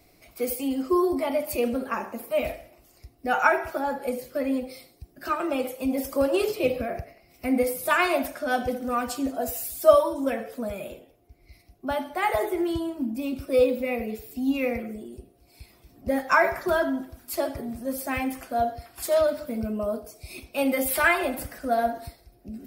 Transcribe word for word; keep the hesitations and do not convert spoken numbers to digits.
to see who will get a table at the fair. The art club is putting comics in the school newspaper, and the science club is launching a solar plane. But that doesn't mean they play very fairly. The art club took the science club solar plane remote, and the science club